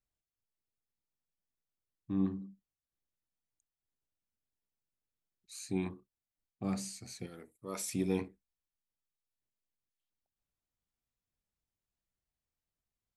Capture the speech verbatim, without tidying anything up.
Hum, sim. Nossa senhora, vacila, hein?